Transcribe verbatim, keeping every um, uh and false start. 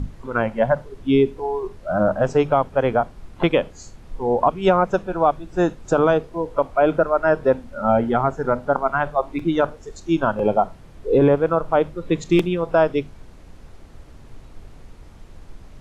बनाया गया है, तो ये तो ऐसे ही काम करेगा, ठीक है। तो अभी यहाँ से फिर वापस से चलना है, इसको कंपाइल करवाना है, देन यहाँ से रन करवाना है। तो अब देखिए यहाँ पे सिक्सटीन आने लगा, इलेवन और फाइव तो सिक्सटीन ही होता है, देख